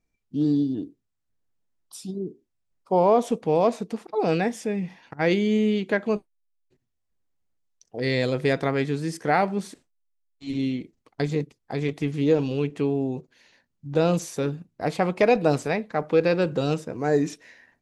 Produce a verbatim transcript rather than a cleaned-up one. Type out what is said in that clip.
E sim, posso, posso, eu tô falando, né? Cê- Aí, o que acontece? Ela veio através dos escravos e a gente, a gente via muito dança. Achava que era dança, né? Capoeira era dança, mas